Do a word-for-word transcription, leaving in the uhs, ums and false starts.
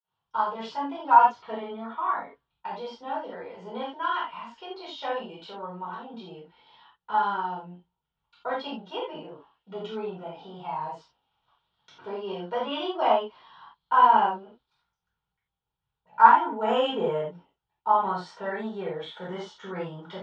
Uh, there's something God's put in your heart. I just know there is. And if not, ask Him to show you, to remind you, um, or to give you the dream that He has for you. But anyway, um, I waited almost thirty years for this dream to